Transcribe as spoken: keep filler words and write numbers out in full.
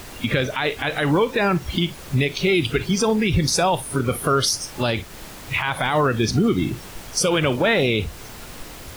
because I, I, I wrote down peak Nick Cage, but he's only himself for the first like half hour of this movie. So in a way,